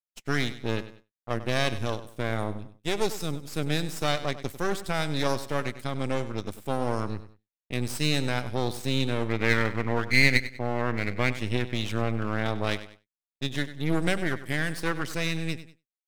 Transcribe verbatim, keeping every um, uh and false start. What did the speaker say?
street that our dad helped found. Give us some, some insight, like the first time y'all started coming over to the farm and seeing that whole scene over there of an organic farm and a bunch of hippies running around. Like, did you, do you remember your parents ever saying anything?